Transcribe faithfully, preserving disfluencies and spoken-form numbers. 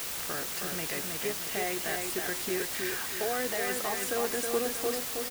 for to make a gift tag that's super cute. Or there's also this little post